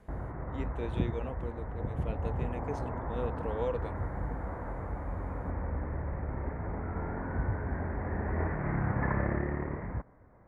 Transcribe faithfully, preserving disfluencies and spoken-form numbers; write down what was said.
Y entonces yo digo, no, pues lo que me falta tiene que ser como de otro orden.